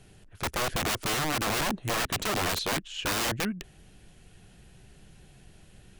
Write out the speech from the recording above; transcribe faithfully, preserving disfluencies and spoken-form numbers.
If it takes me far on the land, here I can tell my search, so good.